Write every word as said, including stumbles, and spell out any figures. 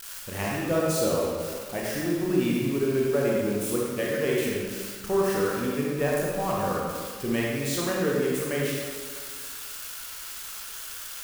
But had he done so, I truly believe he would have been ready to inflict degradation, torture, and even death upon her to make me surrender the information